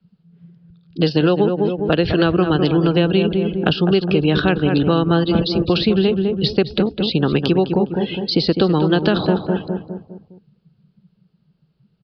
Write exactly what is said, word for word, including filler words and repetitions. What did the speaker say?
Desde luego, parece una broma del uno de abril asumir que viajar de Bilbao a Madrid es imposible, excepto, si no me equivoco, si se toma un atajo